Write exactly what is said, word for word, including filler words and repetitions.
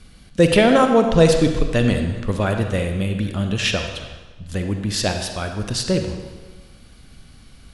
They care not what place we put them in, provided they may be under shelter. They would be satisfied with a stable.